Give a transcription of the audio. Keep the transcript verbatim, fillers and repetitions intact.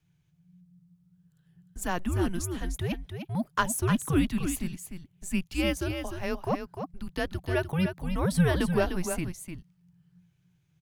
যাদুৰ অনুষ্ঠানটোৱে মোক আচৰিত কৰি তুলিছিল যেতিয়া এজন সহায়কক দুটা টুকুৰা কৰি পুনৰ জোৰা লগোৱা হৈছিল।